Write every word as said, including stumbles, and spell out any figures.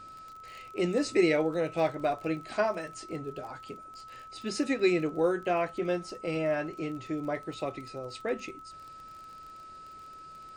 In this video, we're going to talk about putting comments into documents, specifically into Word documents and into Microsoft Excel spreadsheets.